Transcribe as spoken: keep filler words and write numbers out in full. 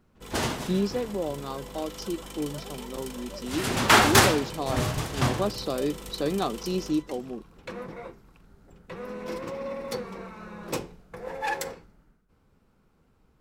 意式和牛薄切半松露魚子、古道菜、牛骨水、水牛芝士泡沫。